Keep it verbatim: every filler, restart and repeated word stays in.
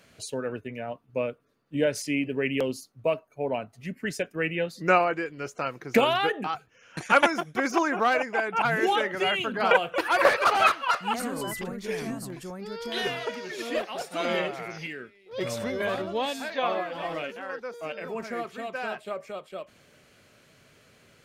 sort everything out. But you guys see the radios. Buck, hold on. Did you preset the radios? No, I didn't this time because God. I, I, I was busily writing that entire thing and I forgot. User joined your channel. User joined your channel. I'll still get you from here. Extreme had one job. All right, all right. All right. Everyone, shut up, shut up, shut up, shut up, shut up.